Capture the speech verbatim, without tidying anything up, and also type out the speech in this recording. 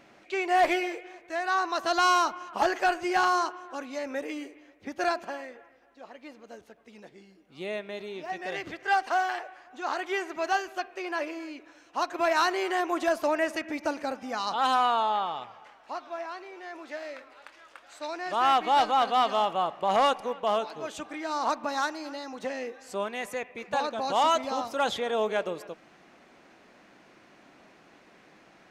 की ने ही तेरा मसला हल कर दिया और ये मेरी फितरत है जो हरगिज बदल सकती नहीं। ये मेरी ये फितरत मेरी फितरत है जो हरगिज बदल सकती नहीं। हक बयानी ने मुझे सोने से पीतल कर दिया। हक बयानी ने मुझे सोने से वाह वाह वाह वाह वाह वाह बहुत खूब बहुत खूब शुक्रिया। हक बयानी ने मुझे सोने से पीतल। बहुत खूबसूरत शेर हो गया दोस्तों।